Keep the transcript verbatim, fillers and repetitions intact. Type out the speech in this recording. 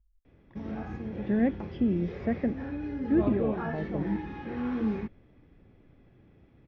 Direct T second studio album.